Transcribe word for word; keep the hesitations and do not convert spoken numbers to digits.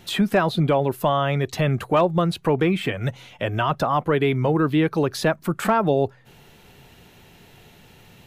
two thousand dollars fine, attend twelve months probation, and not to operate a motor vehicle except for travel.